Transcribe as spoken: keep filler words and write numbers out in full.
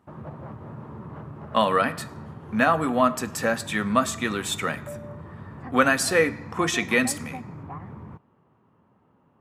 All right, now we want to test your muscular strength. When I say push against me,